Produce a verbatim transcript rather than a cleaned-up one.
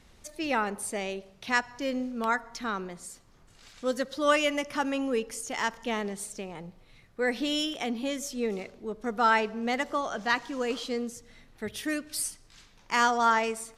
His fiancé, Captain Mark Thomas, will deploy in the coming weeks to Afghanistan, where he and his unit will provide medical evacuations for troops, allies,